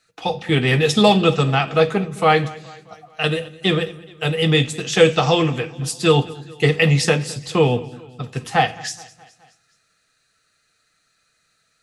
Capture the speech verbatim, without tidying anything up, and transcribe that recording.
popularly, and it's longer than that, but I couldn't find an, an image that showed the whole of it and still gave any sense at all of the text.